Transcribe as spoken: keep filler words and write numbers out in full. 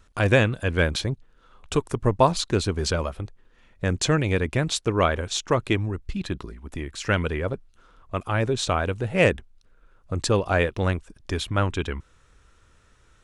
I then, advancing, took the proboscis of his elephant, and turning it against the rider, struck him repeatedly with the extremity of it on either side of the head, until I at length dismounted him.